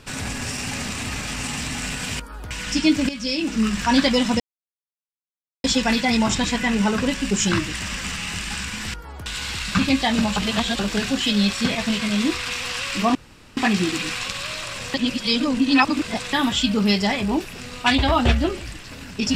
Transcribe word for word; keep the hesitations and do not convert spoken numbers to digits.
Chicken থেকে যে পানিটা বের হবে সেই পানিটা এই মশলার সাথে আমি ভালো করে একটু কষিয়ে নেব। চিকেনটা আমি মশলার সাথে ভালো করে কষিয়ে নিয়েছি। এখন এখানে আমি গরম পানি দিয়ে দেবো, আমার সিদ্ধ হয়ে যায় এবং পানিটাও আমি একদম